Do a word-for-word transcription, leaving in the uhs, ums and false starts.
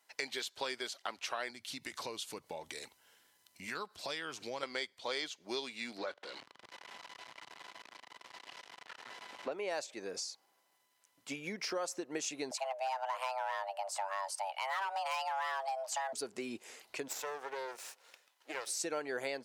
and just play this, I'm trying to keep it close football game. Your players want to make plays. Will you let them? Let me ask you this. Do you trust that Michigan's going to be able to hang around against Ohio State? And I don't mean hang around in terms of the conservative, you know, sit on your hands